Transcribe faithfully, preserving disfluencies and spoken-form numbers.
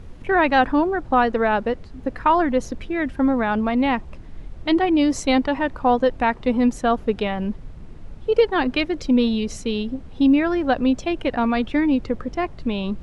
After I got home, replied the rabbit, the collar disappeared from around my neck, and I knew Santa had called it back to himself again. He did not give it to me, you see. He merely let me take it on my journey to protect me.